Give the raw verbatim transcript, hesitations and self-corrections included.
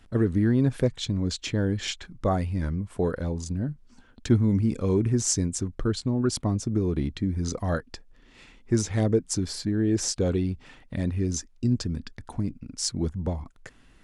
A revering affection was cherished by him for Elsner, to whom he owed his sense of personal responsibility to his art, his habits of serious study, and his intimate acquaintance with Bach.